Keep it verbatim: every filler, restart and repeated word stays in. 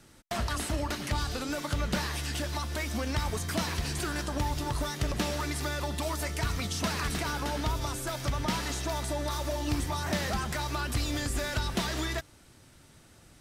I swore to God that I'm never coming back. Kept my faith when I was clapped. Staring at the world through a crack in the floor, and these metal doors that got me trapped. I gotta remind myself that my mind is strong, so I won't lose my head. I've got my demons that I fight with.